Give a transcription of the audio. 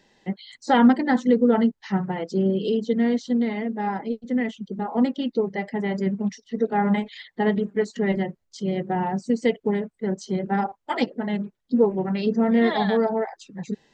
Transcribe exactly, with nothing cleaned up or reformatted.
তো আমাকে না আসলে এগুলো অনেক ভাবায় যে এই জেনারেশনের বা এই জেনারেশন কি বা অনেকেই তো দেখা যায় যে এরকম ছোট ছোট কারণে তারা ডিপ্রেসড হয়ে যাচ্ছে বা সুইসাইড করে ফেলছে বা অনেক মানে কি বলবো মানে এই ধরনের হ্যাঁ, অহরহ আছে আসলে।